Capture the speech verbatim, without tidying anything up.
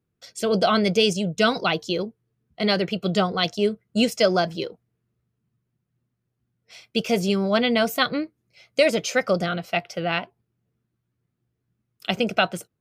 So on the days you don't like you and other people don't like you, you still love you. Because you want to know something? There's a trickle-down effect to that. I think about this